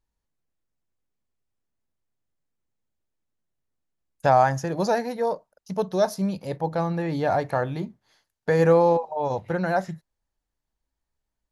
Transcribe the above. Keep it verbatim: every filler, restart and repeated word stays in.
sea, en serio, vos sabés que yo, tipo, tuve así mi época donde veía iCarly, pero, pero no era así.